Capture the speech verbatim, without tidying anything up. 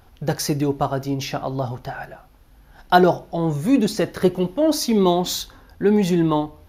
d'accéder au paradis, incha'Allah ta'ala. Alors, en vue de cette récompense immense, le musulman